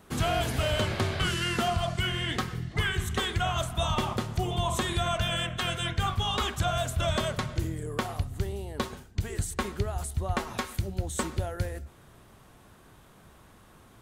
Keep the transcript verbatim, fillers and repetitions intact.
Fumo cigarette.